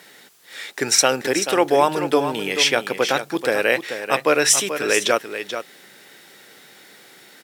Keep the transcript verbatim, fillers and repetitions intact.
Când s-a întărit Roboam în domnie și a căpătat putere, a părăsit legea